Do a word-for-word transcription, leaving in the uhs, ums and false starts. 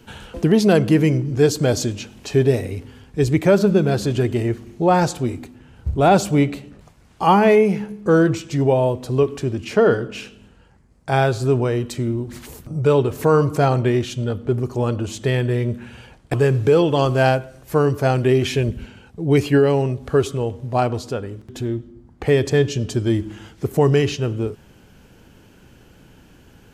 The reason I'm giving this message today is because of the message I gave last week. Last week, I urged you all to look to the church as the way to build a firm foundation of biblical understanding and then build on that firm foundation with your own personal Bible study, to pay attention to the, the formation of the